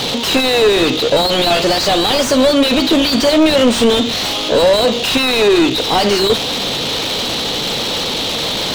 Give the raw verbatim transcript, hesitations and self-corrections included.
Küt. Olmuyor arkadaşlar. Maalesef olmuyor. Bir türlü itelemiyorum şunu. O küt. Hadi dostum.